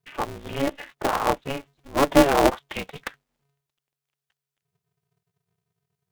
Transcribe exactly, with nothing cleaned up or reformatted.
Familie Esterházy wurde er auch tätig.